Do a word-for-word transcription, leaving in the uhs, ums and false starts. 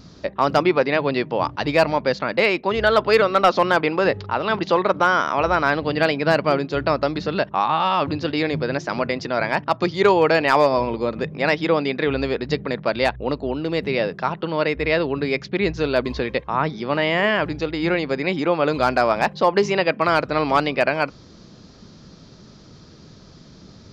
அவன் தம்பி பார்த்தீங்கன்னா கொஞ்சம் இப்போ அதிகாரமாக பேசுகிறான். டே கொஞ்சம் நாளில் போயிடும் தான் நான் சொன்னேன் அப்படின்போது அதெல்லாம் அப்படி சொல்கிறது தான், அவ்வளோதான், நான் கொஞ்ச நாள் இங்கே தான் இருப்பேன் அப்படின்னு சொல்லிட்டு அவன் தம்பி சொல்ல ஆ அப்படின்னு சொல்லிட்டு ஹீரோனி பார்த்தீங்கன்னா செம்ம டென்ஷன் வராங்க. அப்போ ஹீரோவோட ஞாபகம் அவங்களுக்கு வருது. ஏன்னா ஹீரோ வந்து இன்டர்வியூல இருந்து ரிஜெக்ட் பண்ணிருப்பார் இல்லையா, உனக்கு ஒன்றுமே தெரியாது, கார்ட்டூன் வரைய தெரியாது, ஒன்று எக்ஸ்பீரியன்ஸ் இல்லை அப்படின்னு சொல்லிட்டு ஆ இவனே அப்படின்னு சொல்லிட்டு ஹீரோனி பார்த்தீங்கன்னா ஹீரோ மேலும் காண்டாவாங்க. ஸோ அப்படியே சீனை கட் பண்ணால் அடுத்த நாள் மார்னிங் காட்டுறாங்க.